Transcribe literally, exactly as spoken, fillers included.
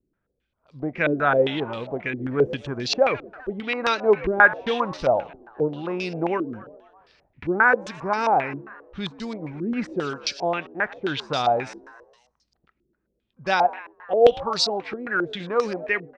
because I, you know, because you listen to the show. But you may not know Brad Schoenfeld or Lane Norton. Brad's a guy who's doing research on exercise that all personal trainers who know him, they're